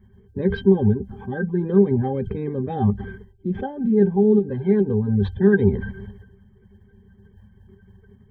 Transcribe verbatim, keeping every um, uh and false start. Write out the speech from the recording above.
Next moment, hardly knowing how it came about, he found he had hold of the handle and was turning it.